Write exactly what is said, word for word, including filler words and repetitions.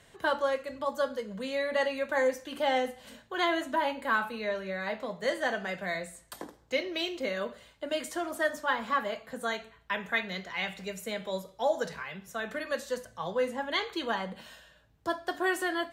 public and pulled something weird out of your purse, because when I was buying coffee earlier, I pulled this out of my purse. Didn't mean to. It makes total sense why I have it, because like I'm pregnant, I have to give samples all the time, so I pretty much just always have an empty one. But the person at